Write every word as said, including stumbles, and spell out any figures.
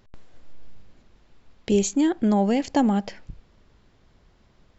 песня новый автомат